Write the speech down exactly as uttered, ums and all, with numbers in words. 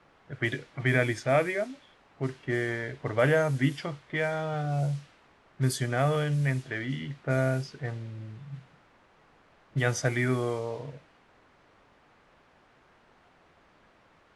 vir- viralizada, digamos, porque por varios dichos que ha mencionado en entrevistas, en, y han salido